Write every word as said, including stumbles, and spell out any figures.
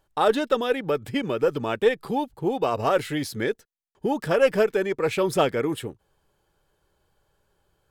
આજે તમારી બધી મદદ માટે ખૂબ ખૂબ આભાર, શ્રી સ્મિથ. હું ખરેખર તેની પ્રશંસા કરું છું!